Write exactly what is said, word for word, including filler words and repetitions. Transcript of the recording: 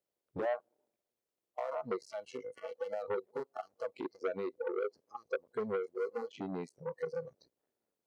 De arra emlékszem sose felejtem el, hogy ott álltam, kétezer-négyben volt, álltam a könyvesből, és így néztem a kezemet.